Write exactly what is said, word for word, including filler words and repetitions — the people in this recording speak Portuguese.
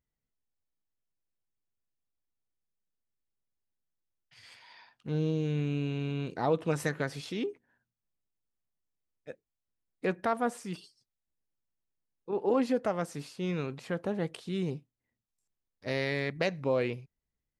Hum, a última série que eu assisti, eu tava assistindo. Hoje eu tava assistindo, deixa eu até ver aqui. É Bad Boy.